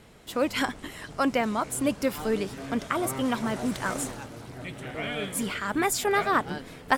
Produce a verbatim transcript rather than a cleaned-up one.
Schulter. Und der Mops nickte fröhlich und alles ging nochmal gut aus. Sie haben es schon erraten. Was